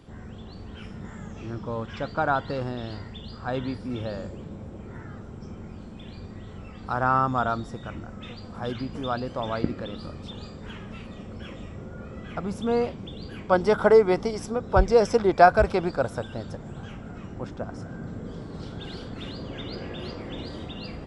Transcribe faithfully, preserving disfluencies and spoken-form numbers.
जिनको चक्कर आते हैं, हाई बीपी है, आराम आराम से करना। हाई बीपी वाले तो अवॉइड ही करें तो अच्छा। अब इसमें पंजे खड़े हुए थे, इसमें पंजे ऐसे लिटा करके भी कर सकते हैं चक्कर, उष्टासन।